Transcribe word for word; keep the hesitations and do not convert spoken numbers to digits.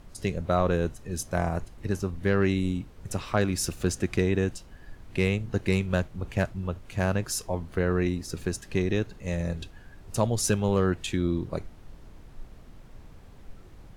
thing about it is that it is a very, it's a highly sophisticated game. The game me mecha mechanics are very sophisticated, and it's almost similar to like